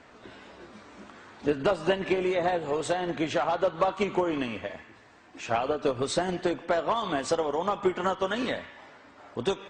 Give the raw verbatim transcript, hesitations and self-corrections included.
दस दिन के लिए है हुसैन की शहादत, बाकी कोई नहीं है। शहादत हुसैन तो एक पैगाम है, सिर्फ रोना पीटना तो नहीं है। वो तो